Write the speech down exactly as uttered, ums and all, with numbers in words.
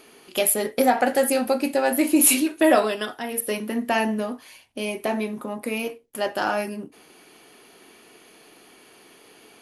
que hace- esa parte ha sido un poquito más difícil, pero bueno, ahí estoy intentando. Eh, también como que trataba de